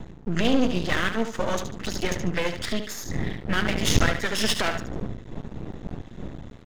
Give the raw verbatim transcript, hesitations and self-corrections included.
Wenige Jahre vor Ausbruch des Ersten Weltkriegs nahm er die schweizerische Staatsbürgerschaft